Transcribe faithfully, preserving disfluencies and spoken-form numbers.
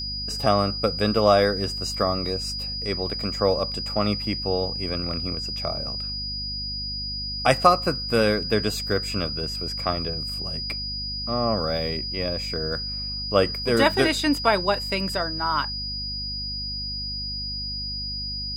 This talent, but Vendelire is the strongest, able to control up to twenty people even when he was a child. I thought that the their description of this was kind of like, all right, yeah, sure. Like they're, definitions they're... by what things are not.